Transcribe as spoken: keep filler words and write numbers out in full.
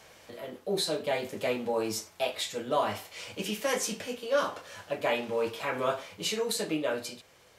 and also gave the Game Boys extra life. If you fancy picking up a Game Boy camera, it should also be noted